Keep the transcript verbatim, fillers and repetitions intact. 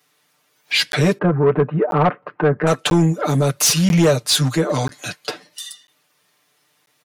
Später wurde die Art der Gattung "Amazilia" zugeordnet.